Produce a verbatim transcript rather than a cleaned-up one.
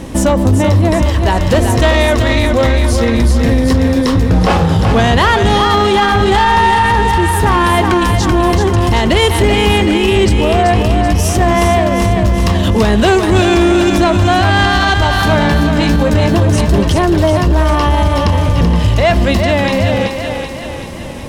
So familiar that this day reworks you. When I know your love's beside each moment, and it's in each word you say. When the roots of love are firm deep within us, we can live life every day.